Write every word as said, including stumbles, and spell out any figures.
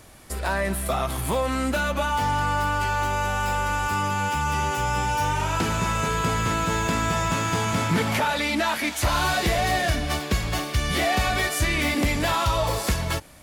Einfach wunderbar. Mit Kali nach Italien.